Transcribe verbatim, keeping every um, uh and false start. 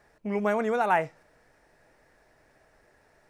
มึงรู้ไหมวันนี้วันอะไร